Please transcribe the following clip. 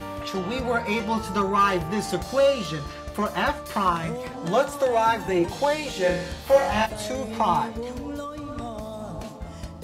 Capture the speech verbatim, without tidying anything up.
So we were able to derive this equation for f prime. Let's derive the equation for f two prime.